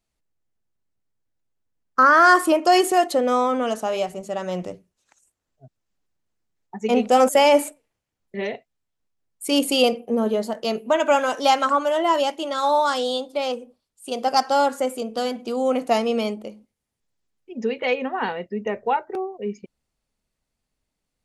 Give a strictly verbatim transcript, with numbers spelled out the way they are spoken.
Ah, ciento dieciocho no, no lo sabía, sinceramente. Así que, Entonces, ¿eh? sí, sí, en- no, yo, sa- em, bueno, pero no, le, más o menos le había atinado ahí entre ciento catorce ciento veintiuno estaba en mi mente. Sí, estuviste ahí nomás, estuviste a cuatro y